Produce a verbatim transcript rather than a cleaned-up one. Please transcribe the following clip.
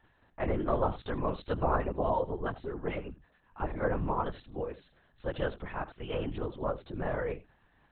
and in the luster most divine of all the lesser ring, I heard a modest voice, such as perhaps the angel's was to Mary,